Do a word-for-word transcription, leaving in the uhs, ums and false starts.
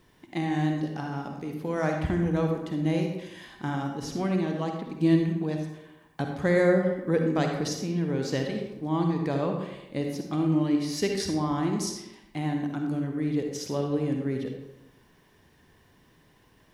And uh, before I turn it over to Nate, uh, this morning I'd like to begin with a prayer written by Christina Rossetti long ago. It's only six lines, and I'm going to read it slowly and read it